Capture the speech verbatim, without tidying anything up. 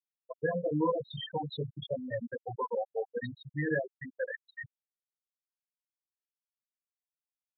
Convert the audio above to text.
Brand allora si sciolse ufficialmente poco dopo per inseguire altri interessi.